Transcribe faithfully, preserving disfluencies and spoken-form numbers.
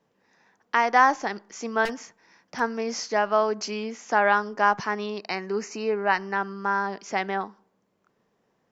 Ida Simmons Thamizhavel G Sarangapani and Lucy Ratnammah Samuel